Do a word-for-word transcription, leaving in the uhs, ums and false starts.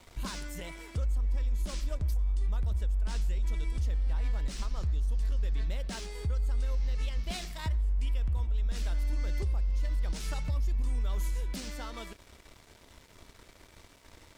ფაქტზე როცა მთელი მსოფლიო მაგოცებს ტრაგზე იცოდოთ უჩები დაიბანე ხამალდილს უფრთხილდები მეტად როცა მეუბნებიან ვერ ხარ ვიღებ კომპლიმენტად თურმე თუფაკი ჩემს გამო საფლავში ბრუნავს თუმცა ამაზე